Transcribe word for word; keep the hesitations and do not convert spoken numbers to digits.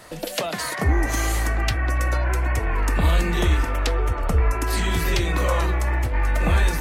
Monday, Tuesday, go.